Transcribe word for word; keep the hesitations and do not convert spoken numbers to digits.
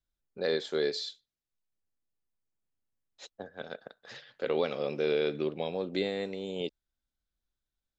Eso es. Pero bueno, donde durmamos bien y